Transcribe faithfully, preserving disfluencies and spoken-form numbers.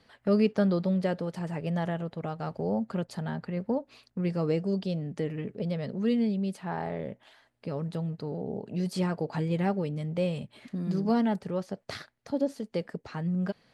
여기 있던 노동자도 다 자기 나라로 돌아가고 그렇잖아. 그리고 우리가 외국인들을, 왜냐면 우리는 이미 잘 이렇게 어느 정도 유지하고 관리를 하고 있는데 누구 음, 하나 들어와서 탁 터졌을 때 그 반감